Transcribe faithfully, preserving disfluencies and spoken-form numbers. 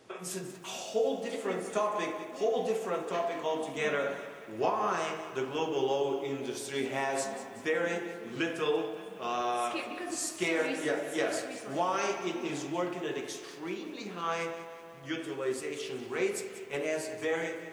It's a whole different topic, whole different topic altogether, why the global oil industry has very little uh, scare, yeah, yes, why it is working at extremely high utilization rates and has very